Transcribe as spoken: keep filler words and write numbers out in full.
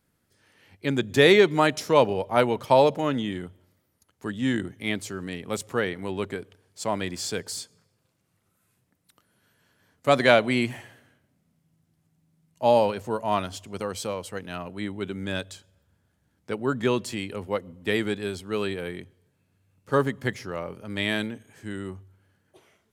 In the day of my trouble, I will call upon you, for you answer me. Let's pray, and we'll look at Psalm eighty-six. Father God, we all, if we're honest with ourselves right now, we would admit that we're guilty of what David is really a perfect picture of, a man who